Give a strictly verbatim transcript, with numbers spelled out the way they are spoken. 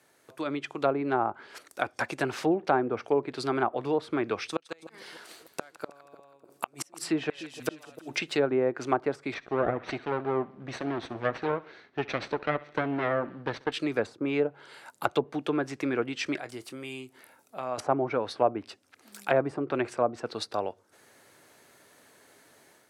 Tu Emičku dali na taký ten full time do škôlky, to znamená od ôsmej do štvrtej. A myslím si, že učiteľiek z materských škôl a psychológov by som mnou súhlasil, že častokrát ten bezpečný vesmír a to puto medzi tými rodičmi a deťmi sa môže oslabiť. A ja by som to nechcela, aby sa to stalo.